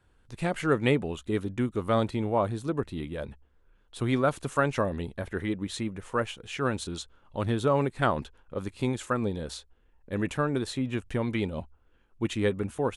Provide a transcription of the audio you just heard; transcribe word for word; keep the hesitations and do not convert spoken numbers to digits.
The capture of Naples gave the Duke of Valentinois his liberty again, so he left the French army after he had received fresh assurances on his own account of the king's friendliness, and returned to the siege of Piombino, which he had been forced